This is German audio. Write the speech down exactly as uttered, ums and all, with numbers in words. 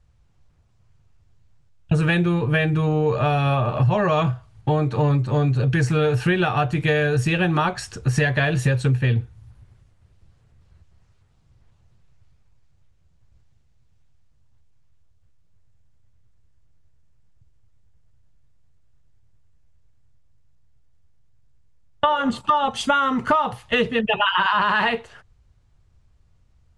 Also wenn du, wenn du äh, Horror und, und, und ein bisschen Thriller-artige Serien magst, sehr geil, sehr zu empfehlen. SpongeBob Schwammkopf, ich bin bereit.